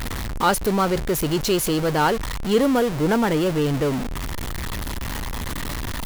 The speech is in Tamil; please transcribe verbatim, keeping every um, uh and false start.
ஆஸ்துமாவிற்கு சிகிச்சை செய்வதால் இருமல் குணமடைய வேண்டும்.